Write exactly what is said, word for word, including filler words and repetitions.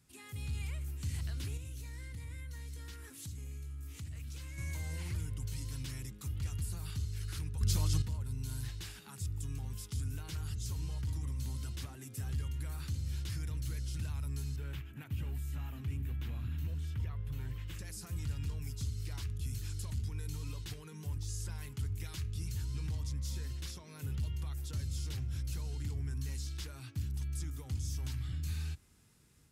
오늘도 비가 내릴 것 같아. 흠뻑 젖어버렸네. 아직도 멈추질 않아. 저 먹구름보다 빨리 달려가. 그럼 될 줄 알았는데 나 겨우 사람인가 봐. 몹시 아프네. 세상이란 놈이 지갑기. 덕분에 눌러보는 먼지 쌓인 되감기. 넘어진 채 청하는 엇박자의 춤. 겨울이 오면 내 진짜 더 뜨거운 숨.